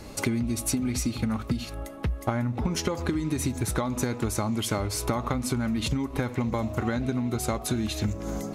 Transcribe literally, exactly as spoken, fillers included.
Das Gewinde ist ziemlich sicher noch dicht. Bei einem Kunststoffgewinde sieht das Ganze etwas anders aus. Da kannst du nämlich nur Teflonband verwenden, um das abzudichten.